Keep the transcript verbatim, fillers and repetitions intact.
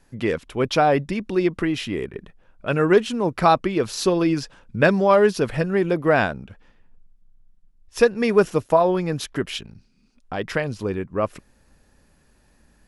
gift, which I deeply appreciated. An original copy of Sully's Memoirs of Henry Legrand, sent me with the following inscription. I translated roughly.